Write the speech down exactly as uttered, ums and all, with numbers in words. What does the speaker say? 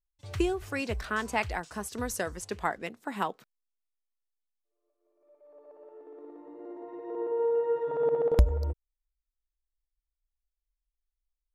Feel free to contact our customer service department for help.